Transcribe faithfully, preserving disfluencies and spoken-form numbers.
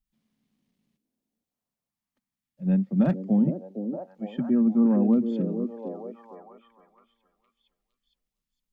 And then from that point, we should be able to go to our web server.